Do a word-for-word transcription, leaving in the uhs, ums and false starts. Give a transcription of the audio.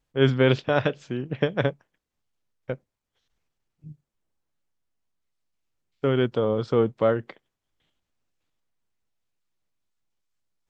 Es verdad, sí. Sobre todo South Park.